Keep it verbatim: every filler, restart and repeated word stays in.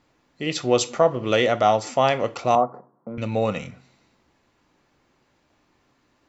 It was probably about five o'clock in the morning.